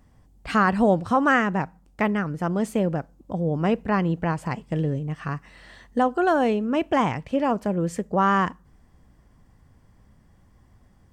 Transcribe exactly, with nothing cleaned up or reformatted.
ถาโถมเข้ามาแบบกระหน่ำซัมเมอร์เซลล์แบบโอ้โหไม่ปราณีปราศัยกันเลยนะคะเราก็เลยไม่แปลกที่เราจะรู้สึกว่า